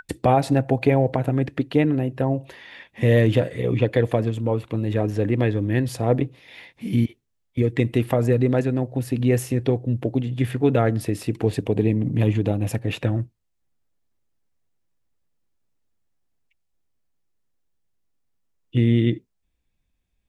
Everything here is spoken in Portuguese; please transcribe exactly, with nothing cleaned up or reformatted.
espaço, né? Porque é um apartamento pequeno, né? Então, é, já, eu já quero fazer os móveis planejados ali, mais ou menos, sabe? E, e eu tentei fazer ali, mas eu não consegui, assim, eu tô com um pouco de dificuldade. Não sei se você poderia me ajudar nessa questão. E